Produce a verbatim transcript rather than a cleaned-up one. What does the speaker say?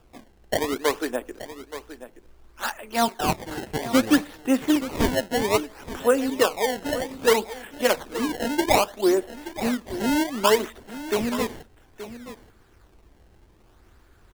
And it was mostly negative. And it was mostly negative. I, you know, this is, this is the board playing the whole thing. So, you know, we ended up with the two most famous, famous